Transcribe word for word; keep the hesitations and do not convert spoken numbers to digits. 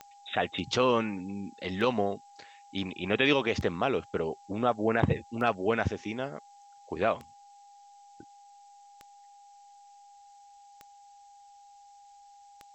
salchichón, el lomo, y, y no te digo que estén malos, pero una buena, una buena cecina, cuidado.